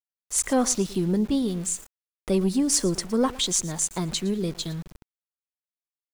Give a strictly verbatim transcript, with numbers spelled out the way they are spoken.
scarcely human beings. They were useful to voluptuousness and to religion.